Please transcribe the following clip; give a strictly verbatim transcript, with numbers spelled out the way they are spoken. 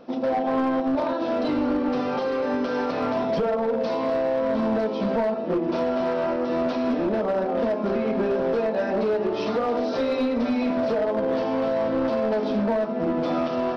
That I must do. Don't that you want me. You know I can't believe it when I hear that you don't see me. Don't that you want me.